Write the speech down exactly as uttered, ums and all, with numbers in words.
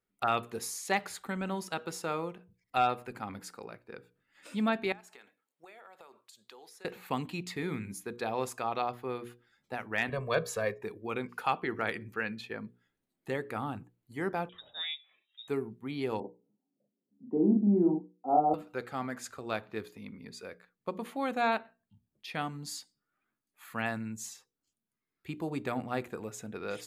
of the Sex Criminals episode of the Comics Collective. You might be asking, where are those dulcet, funky tunes that Dallas got off of that random website that wouldn't copyright infringe him? They're gone. You're about to see the real debut of the Comics Collective theme music. But before that, chums, friends, people we don't like that listen to this,